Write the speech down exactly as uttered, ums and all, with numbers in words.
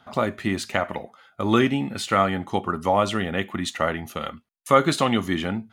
Clay Pierce Capital, a leading Australian corporate advisory and equities trading firm. Focused on your vision,